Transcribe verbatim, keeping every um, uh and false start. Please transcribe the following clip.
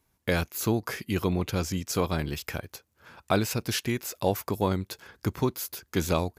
Erzog ihre Mutter sie zur Reinlichkeit. Alles hatte stets aufgeräumt, geputzt, gesaugt